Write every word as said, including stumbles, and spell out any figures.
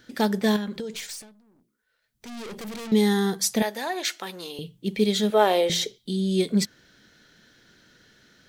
Когда дочь в саду, ты это время страдаешь по ней и переживаешь, и не